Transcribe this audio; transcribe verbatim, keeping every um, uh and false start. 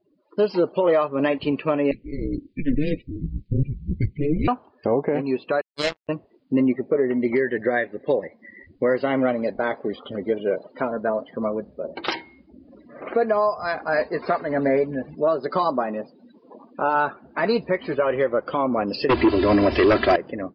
This is a pulley off of a nineteen twenty. Okay. And you start, and then you can put it into gear to drive the pulley. Whereas I'm running it backwards, kind of gives a counterbalance for my wood splitter. But no, I, I, it's something I made, and as well as the combine is. Uh, I need pictures out here of a combine. The city people don't know what they look like, you know.